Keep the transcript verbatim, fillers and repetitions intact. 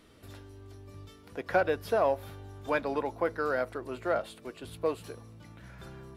The cut itself went a little quicker after it was dressed, which it's supposed to.